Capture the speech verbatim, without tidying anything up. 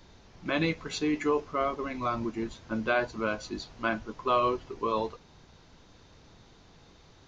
Many procedural programming languages and databases make the closed world.